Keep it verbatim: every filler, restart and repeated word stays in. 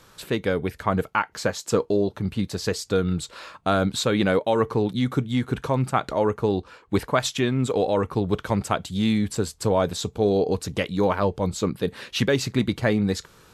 figure with kind of access to all computer systems. Um, so, you know, Oracle, you could you could contact Oracle with questions, or Oracle would contact you to to either support or to get your help on something. She basically became this